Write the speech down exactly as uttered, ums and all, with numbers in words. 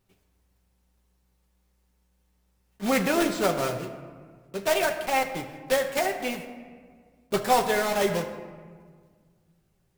We're doing some of it, but they are captive. They're captive because they're unable